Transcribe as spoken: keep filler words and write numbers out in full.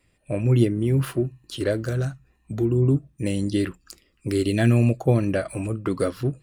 omuli emmyufu, kiragala, bbululu n'enjeru ng'erina n'omukonda omuddugavu